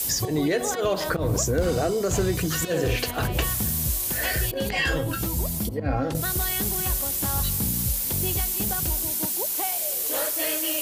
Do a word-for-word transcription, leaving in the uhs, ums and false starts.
Wenn du jetzt drauf kommst, ne, dann das ist wirklich sehr, sehr stark. Ja.